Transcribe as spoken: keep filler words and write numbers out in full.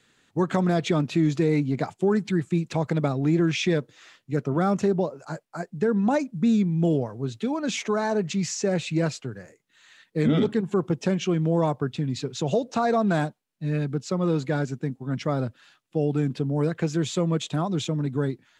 We're coming at you on Tuesday. You got forty-three feet talking about leadership. You got the roundtable. I, I, there might be more. Was doing a strategy sesh yesterday and mm. looking for potentially more opportunities. So, so hold tight on that. Uh, but some of those guys, I think we're going to try to fold into more of that because there's so much talent. There's so many great